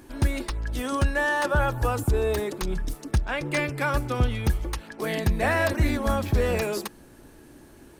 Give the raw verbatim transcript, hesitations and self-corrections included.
Me, you never forsake me. I can count on you when everyone fails.